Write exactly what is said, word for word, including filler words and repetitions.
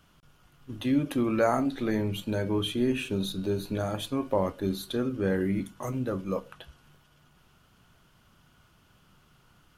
Due to land claims negotiations, this national park is still very undeveloped.